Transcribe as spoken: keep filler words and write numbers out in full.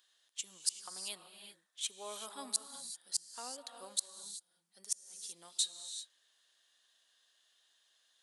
June was coming in. She wore her homespun, her scarlet homespun, and the sticky knot.